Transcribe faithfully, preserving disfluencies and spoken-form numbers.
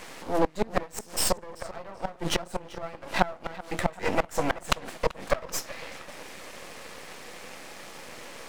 will do this sort of, so I don't want to just enjoy the palette knife because it makes a mess if it goes.